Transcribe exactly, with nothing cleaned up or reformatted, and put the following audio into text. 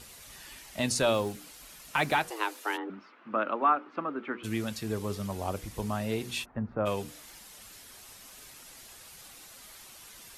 And so I got to have friends, but a lot, some of the churches we went to, there wasn't a lot of people my age. And so